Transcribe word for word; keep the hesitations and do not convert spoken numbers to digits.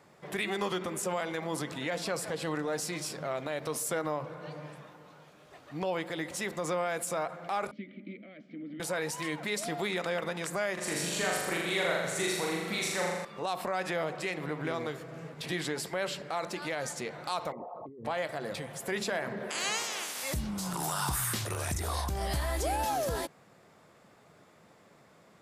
Три минуты танцевальной музыки. Я сейчас хочу пригласить э, на эту сцену новый коллектив, называется Артик и Асти. Мы записали с ними песню, вы ее, наверное, не знаете. Сейчас премьера здесь в Олимпийском. Love Radio, День влюбленных. диджей Smash, Артик и Асти. Атом. Поехали. Встречаем. Love Radio.